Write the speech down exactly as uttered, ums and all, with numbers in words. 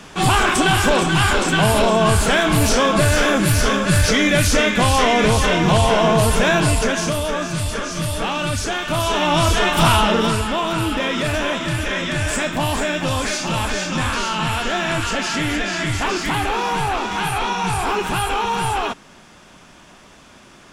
پرت نکن آزم شده شیر شکار و حاضر که شد برا شکار فرمانده سپاه دشمن نعره کشید الفرار الفرار